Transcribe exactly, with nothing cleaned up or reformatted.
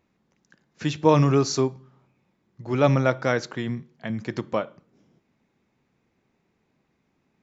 Fishball Noodle Soup, Gula Melaka Ice Cream and Ketupat